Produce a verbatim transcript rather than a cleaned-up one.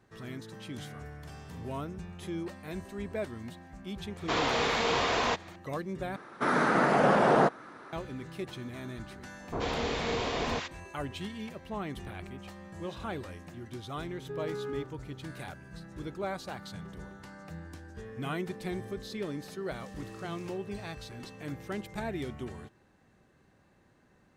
plans to choose from. One, two, and three bedrooms, each including garden bath in the kitchen and entry. Our G E appliance package will highlight your designer spice maple kitchen cabinets with a glass accent door. nine to ten foot ceilings throughout with crown molding accents and French patio doors